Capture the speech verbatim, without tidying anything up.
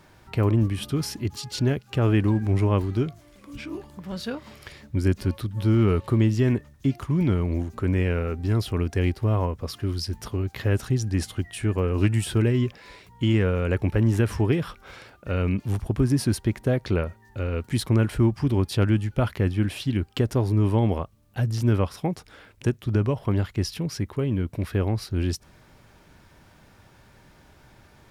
Caroline Bustos et Titina Carvello. Bonjour à vous deux. Bonjour. Bonjour. Vous êtes toutes deux comédiennes et clowns. On vous connaît bien sur le territoire parce que vous êtes créatrices des structures Rue du Soleil et la compagnie Zafourir. Vous proposez ce spectacle euh, puisqu'on a le feu aux poudres au tiers-lieu du parc à Dieulefit le quatorze novembre à dix-neuf heures trente. Peut-être tout d'abord, première question, c'est quoi une conférence gest...